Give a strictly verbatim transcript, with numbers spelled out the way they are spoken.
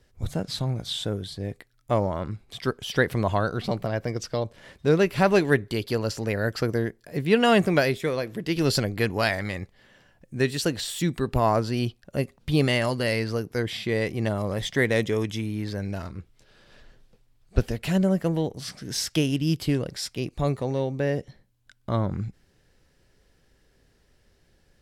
What's that song that's so sick? Oh, um, Str- Straight from the Heart or something, I think it's called. They like have like ridiculous lyrics. Like they're, if you don't know anything about H two O, like ridiculous in a good way. I mean, they're just like super posy, like P M A all days, like their shit, you know, like straight edge O Gs, and um, but they're kind of like a little skatey too, like skate punk a little bit. Um,